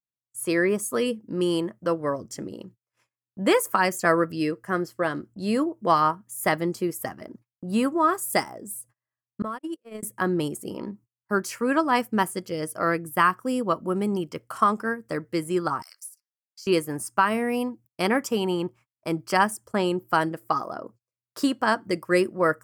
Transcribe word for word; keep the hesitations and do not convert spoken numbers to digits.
seriously mean the world to me. This five-star review comes from Yu Hua seven two seven. Yu Hua says, Maudie is amazing. Her true-to-life messages are exactly what women need to conquer their busy lives. She is inspiring, entertaining, and just plain fun to follow. Keep up the great work,